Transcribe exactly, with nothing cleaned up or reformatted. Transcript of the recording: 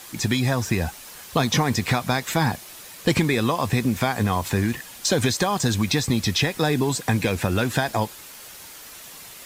to be healthier, like trying to cut back fat. There can be a lot of hidden fat in our food, so for starters we just need to check labels and go for low-fat op-